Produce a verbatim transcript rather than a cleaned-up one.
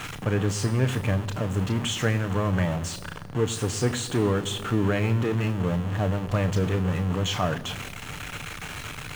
but it is significant of the deep strain of romance which the six Stuarts who reigned in England have implanted in the English heart.